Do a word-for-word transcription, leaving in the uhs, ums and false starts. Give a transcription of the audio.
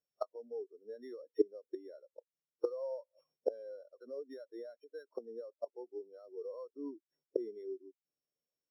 အပေါ်မို့ဆိုနည်းနည်းလေးတော့အချိန်တော့ပေးရတာပေါ့ဆိုတော့အဲကျွန်တော်တို့ဒီကone eighty-nineယောက်အပုဂ္ဂိုလ်များကိုတော့သူအိမ်တွေကို